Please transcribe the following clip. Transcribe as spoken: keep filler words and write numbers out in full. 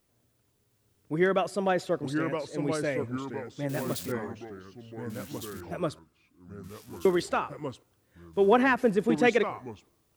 We hear about somebody's circumstance, about and we say, man, that must be hard. Man, that must be hard. That must be. So we stop. But what happens if we take it?